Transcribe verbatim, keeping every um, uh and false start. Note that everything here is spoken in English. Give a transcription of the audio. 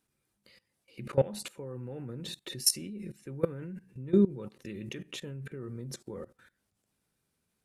He paused for a moment to see if the women knew what the Egyptian pyramids were.